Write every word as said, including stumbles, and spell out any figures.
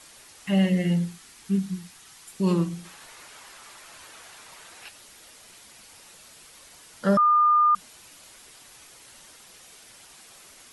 É, uhum, sim.